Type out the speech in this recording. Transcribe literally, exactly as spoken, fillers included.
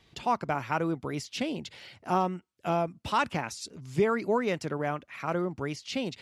talk about how to embrace change. Um, um, podcasts very oriented around how to embrace change.